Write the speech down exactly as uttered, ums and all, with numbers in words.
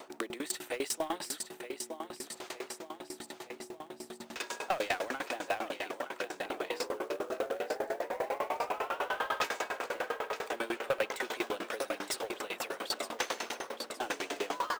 Reduced face loss. Face loss. Face loss. Face loss. Oh yeah, we're not gonna have that many people with it anyways. I mean, we put like two people in prison in this whole playthrough, so it's not a big deal.